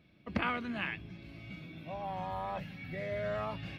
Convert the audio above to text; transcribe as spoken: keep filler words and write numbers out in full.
More power than that. Aw, yeah.